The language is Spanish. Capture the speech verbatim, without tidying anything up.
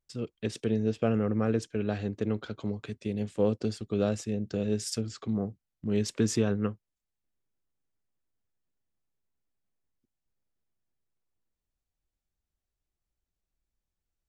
so- experiencias paranormales, pero la gente nunca como que tiene fotos o cosas así, entonces eso es como muy especial, ¿no?